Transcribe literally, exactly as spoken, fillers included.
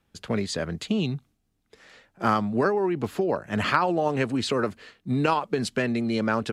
twenty seventeen. Um, where were we before? And how long have we sort of not been spending the amount of